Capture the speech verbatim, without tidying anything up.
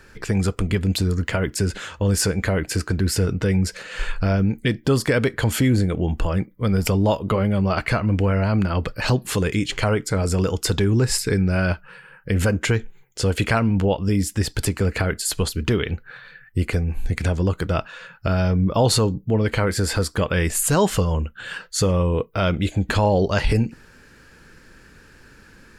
pick things up and give them to the other characters. Only certain characters can do certain things. Um, it does get a bit confusing at one point when there's a lot going on. Like, I can't remember where I am now, but helpfully each character has a little to-do list in their inventory. So if you can't remember what these this particular character is supposed to be doing, you can you can have a look at that. Um, also, one of the characters has got a cell phone, so um, you can call a hint